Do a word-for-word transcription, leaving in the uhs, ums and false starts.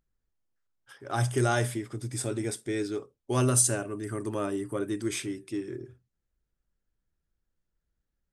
Anche Life con tutti i soldi che ha speso. O alla Ser, non mi ricordo mai quale dei due sceicchi.